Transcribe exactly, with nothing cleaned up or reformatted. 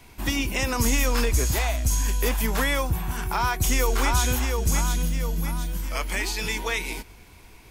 Feet in them heel niggas. Yeah. If you real, I kill with you. I'm patiently waiting.